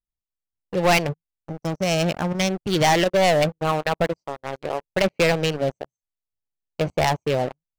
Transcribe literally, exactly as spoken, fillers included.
Y bueno, entonces es a una entidad lo que debes, no a una persona. Yo prefiero mil veces que sea así, ¿verdad?